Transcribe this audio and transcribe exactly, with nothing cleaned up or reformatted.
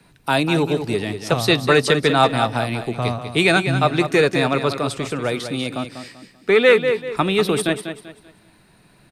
آئینی حقوق دیے جائیں. سب سے بڑے چیمپئن آپ ہیں آپ آئینی حقوق کے, ٹھیک ہے نا. آپ لکھتے رہتے ہیں ہمارے پاس کانسٹیٹیوشنل رائٹس نہیں ہے. پہلے ہمیں یہ سوچنا ہے